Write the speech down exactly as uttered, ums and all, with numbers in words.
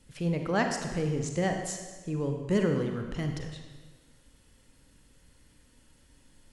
If he neglects to pay his debts, he will bitterly repent it.